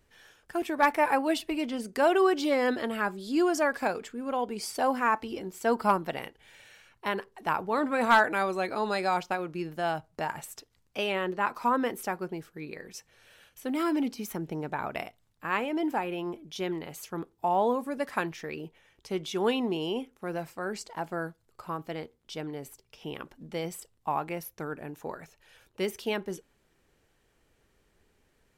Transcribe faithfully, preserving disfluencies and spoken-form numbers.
Coach Rebecca, I wish we could just go to a gym and have you as our coach. We would all be so happy and so confident. And that warmed my heart, and I was like, oh my gosh, that would be the best. And that comment stuck with me for years. So now I'm going to do something about it. I am inviting gymnasts from all over the country to join me for the first ever Confident Gymnast Camp this August third and fourth. This camp is